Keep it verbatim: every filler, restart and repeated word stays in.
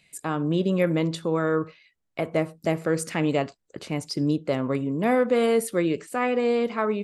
Um, meeting your mentor at that, that first time you got a chance to meet them. Were you nervous? Were you excited? How were you